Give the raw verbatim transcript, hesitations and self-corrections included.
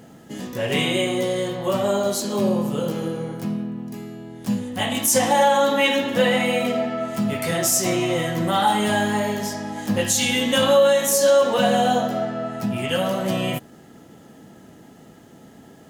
that it was over, and you tell me the pain you can see in my eyes, that you know it so well, you don't even